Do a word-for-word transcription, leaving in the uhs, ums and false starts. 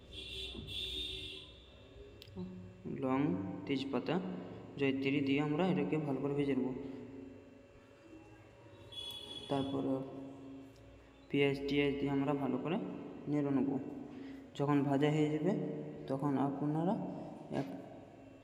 Long, তেজপাতা, জয়িত্রী দিয়ে আমরা এটাকে ভালো করে ভেজে নেব। তারপর পেঁয়াজ টিয়াজ দিয়ে আমরা ভালো করে নেড়ে নেব। যখন ভাজা হয়ে যাবে তখন আপনারা এক